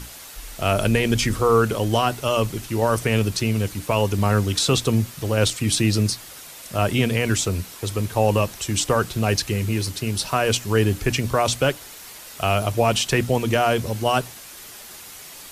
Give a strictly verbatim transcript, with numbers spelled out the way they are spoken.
Uh, a name that you've heard a lot of if you are a fan of the team and if you followed the minor league system the last few seasons. Uh, Ian Anderson has been called up to start tonight's game. He is the team's highest-rated pitching prospect. Uh, I've watched tape on the guy a lot.